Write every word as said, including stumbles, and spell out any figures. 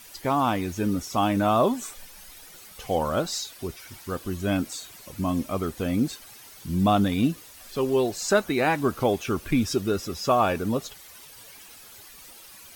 sky is in the sign of Taurus, which represents, among other things, money. So we'll set the agriculture piece of this aside, and let's